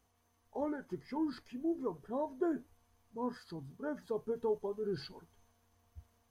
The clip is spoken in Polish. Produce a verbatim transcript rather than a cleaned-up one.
Ale czy książki mówią prawdę? Marszcząc brew, zapytał pan Ryszard.